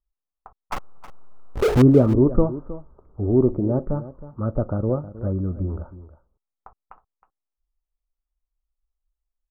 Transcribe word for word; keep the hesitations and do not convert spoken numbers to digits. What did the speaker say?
William Ruto, Uhuru Kenyatta, Martha Karua, Raila Odinga.